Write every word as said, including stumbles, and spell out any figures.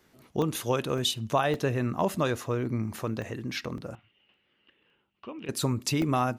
Und freut euch weiterhin auf neue Folgen von der Heldenstunde. Kommen wir zum Thema